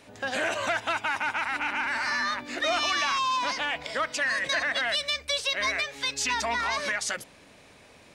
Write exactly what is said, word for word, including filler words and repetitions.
Oh là! Si ton grand-père se...